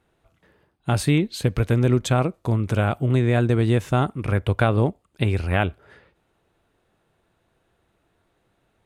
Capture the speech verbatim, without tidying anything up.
Así, se pretende luchar contra un ideal de belleza retocado e irreal.